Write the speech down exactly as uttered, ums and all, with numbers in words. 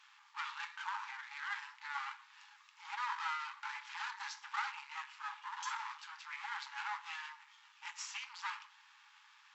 was Nick Collier here, and uh, you know, uh, I've had this dividing head for a little while, two or three years now, and it seems like